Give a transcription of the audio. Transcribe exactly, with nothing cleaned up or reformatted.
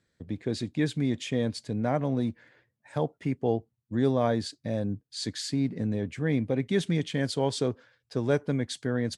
because it gives me a chance to not only help people realize and succeed in their dream, but it gives me a chance also to let them experience